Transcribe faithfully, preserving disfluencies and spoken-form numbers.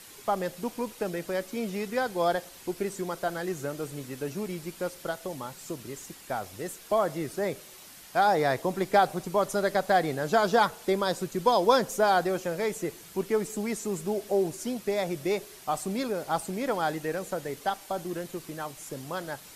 O equipamento do clube também foi atingido e agora o Criciúma está analisando as medidas jurídicas para tomar sobre esse caso. Vê se pode isso, hein? Ai, ai, complicado, futebol de Santa Catarina. Já, já, tem mais futebol? Antes, a The Ocean Race, porque os suíços do Holcim P R B assumiram, assumiram a liderança da etapa durante o final de semana